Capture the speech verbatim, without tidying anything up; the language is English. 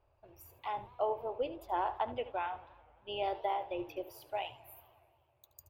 and overwinter underground near their native springs.